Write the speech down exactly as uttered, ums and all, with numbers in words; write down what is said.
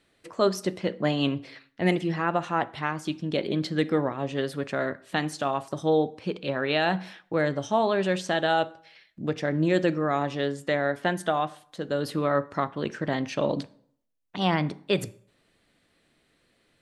close to pit lane. And then if you have a hot pass, you can get into the garages, which are fenced off, the whole pit area where the haulers are set up, which are near the garages. They're fenced off to those who are properly credentialed. And it's